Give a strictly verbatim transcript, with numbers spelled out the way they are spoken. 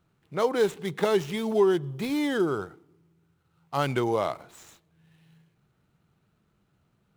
Notice, because you were dear unto us.